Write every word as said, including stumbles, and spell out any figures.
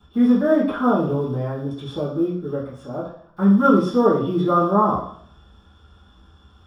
"He was a very kind old man, Mister Sudley," Rebecca said. "I'm really sorry he's gone wrong."